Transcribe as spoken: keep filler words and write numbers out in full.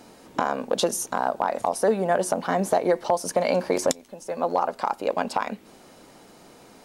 um, which is uh, why also you notice sometimes that your pulse is going to increase when you consume a lot of coffee at one time.